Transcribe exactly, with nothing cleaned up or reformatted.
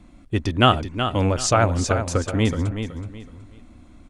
It did not, unless silence at such meeting.